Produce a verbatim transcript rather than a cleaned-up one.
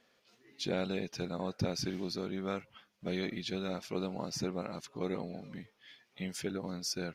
جعل اطلاعات، تاثیرگذاری بر و یا ایجاد افراد موثر بر افکار عمومی اینفلوئنسر